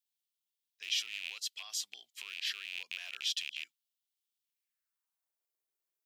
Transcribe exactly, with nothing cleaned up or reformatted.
They show you what's possible for ensuring what matters to you.